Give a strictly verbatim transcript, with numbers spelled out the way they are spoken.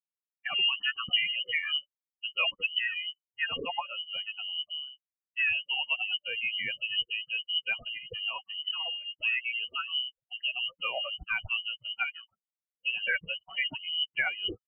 要如果真正的一些人是这种的些接受中国的这些的也是我说的对于语言和人类的这样的一些要求要为在一些上我觉得对我们台上的生态这些人的创业这样有